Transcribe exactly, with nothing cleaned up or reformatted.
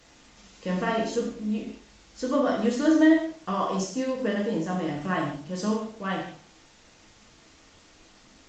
Can fly. Super, super useless man? Or it's still benefit in some way and fly. Okay, so why?